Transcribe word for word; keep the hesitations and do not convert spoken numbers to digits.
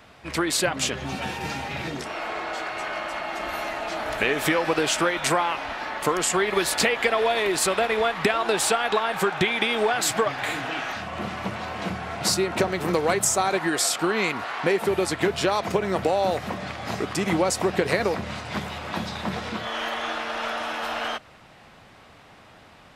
Reception. Mayfield with a straight drop. First read was taken away, so then he went down the sideline for D D Westbrook. See him coming from the right side of your screen. Mayfield does a good job putting the ball where D D Westbrook could handle it.